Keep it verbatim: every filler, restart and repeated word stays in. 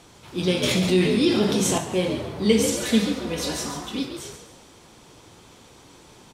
Il a écrit deux livres qui s'appellent L'Esprit mai soixante-huit